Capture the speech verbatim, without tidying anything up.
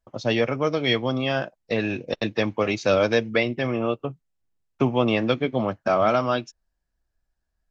O sea, yo recuerdo que yo ponía el, el temporizador de veinte minutos, suponiendo que como estaba a la máxima,